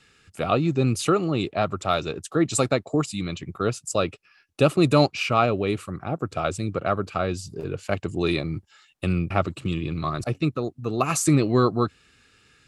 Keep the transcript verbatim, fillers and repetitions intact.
value, then certainly advertise it. It's great. Just like that course that you mentioned, Chris. It's like, definitely don't shy away from advertising, but advertise it effectively and and have a community in mind. I think the the last thing that we're we're